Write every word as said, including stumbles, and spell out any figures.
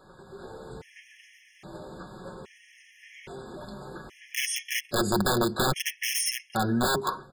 Everybody come and look.